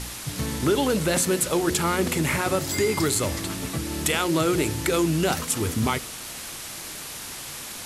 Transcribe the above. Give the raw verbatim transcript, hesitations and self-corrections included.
Little investments over time can have a big result. Download and go nuts with Microsoft.